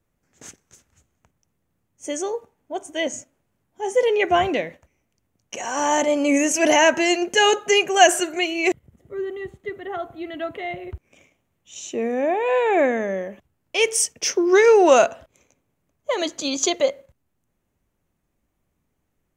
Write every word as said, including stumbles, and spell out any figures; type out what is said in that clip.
Sizzle? What's this? Why is it in your binder? God, I knew this would happen. Don't think less of me. For the new stupid health unit, okay? Sure. It's true. How much do you ship it?